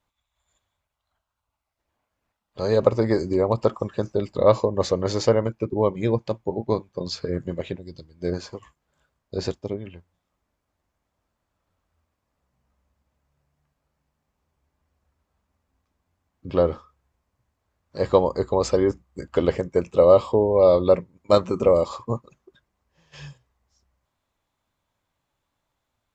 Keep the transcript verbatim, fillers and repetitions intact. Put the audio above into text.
No, y aparte que, digamos, estar con gente del trabajo no son necesariamente tus amigos tampoco, entonces me imagino que también debe ser, debe ser terrible. Claro, es como, es como salir con la gente del trabajo a hablar más de trabajo.